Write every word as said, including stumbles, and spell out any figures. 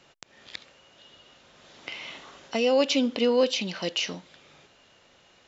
а я очень при очень хочу